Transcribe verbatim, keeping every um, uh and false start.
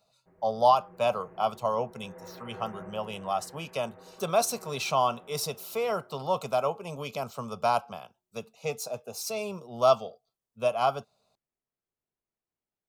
a lot better. Avatar opening to three hundred million last weekend. Domestically, Sean, is it fair to look at that opening weekend from The Batman that hits at the same level that Avatar